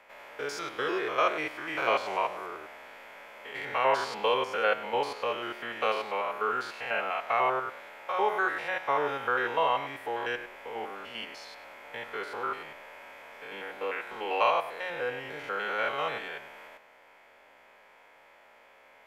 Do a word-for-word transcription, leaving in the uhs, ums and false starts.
This is really about a three thousand watt inverter. It powers loads that most other three thousand watt inverters cannot power. However, it can't power them very long before it overheats and quits working. Then you can let it cool off, and then you can turn it back on again.